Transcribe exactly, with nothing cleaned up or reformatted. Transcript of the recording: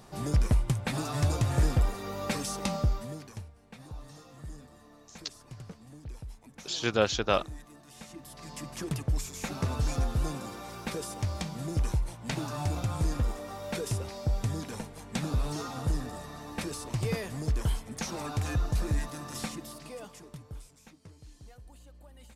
是的，是的。